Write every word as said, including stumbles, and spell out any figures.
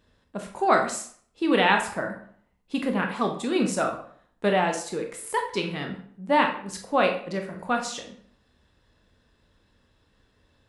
Of course, he would ask her. He could not help doing so, but as to accepting him, that was quite a different question.